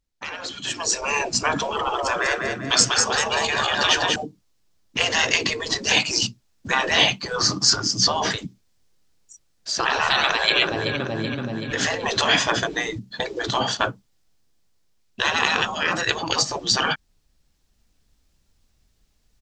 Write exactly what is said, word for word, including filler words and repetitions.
احنا ما سمعتوش من زمان، سمعته مرة من زمان بس بس بغني كده فركشوا. ايه ده؟ ايه كمية الضحك دي؟ ده ضحك ص- ص- صافي. لا لا لا، ده فيلم تحفة فنية، فيلم تحفة. لا لا لا، هو عادل إمام أصلا بصراحة.